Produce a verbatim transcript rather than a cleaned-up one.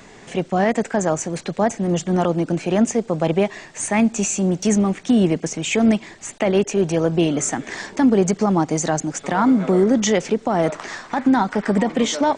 Фрипоэт отказался выступать на международной конференции по борьбе с антисемитизмом в Киеве, посвященной столетию дела Бейлиса. Там были дипломаты из разных стран, был и Джеффри Паэт. Однако, когда пришла